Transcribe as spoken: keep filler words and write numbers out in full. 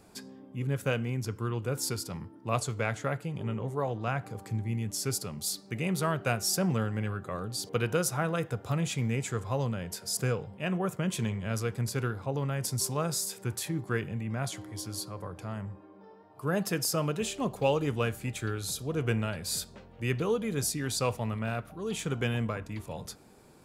even if that means a brutal death system, lots of backtracking, and an overall lack of convenient systems. The games aren't that similar in many regards, but it does highlight the punishing nature of Hollow Knight still, and worth mentioning as I consider Hollow Knight and Celeste the two great indie masterpieces of our time. Granted, some additional quality of life features would have been nice. The ability to see yourself on the map really should have been in by default.